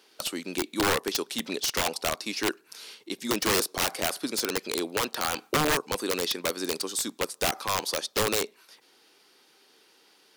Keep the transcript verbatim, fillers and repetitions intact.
That's where you can get your official Keeping It Strong style t-shirt. If you enjoy this podcast, please consider making a one-time or monthly donation by visiting social suplex dot com slash donate.